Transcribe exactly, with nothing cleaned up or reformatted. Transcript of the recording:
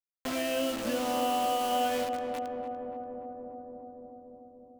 will die.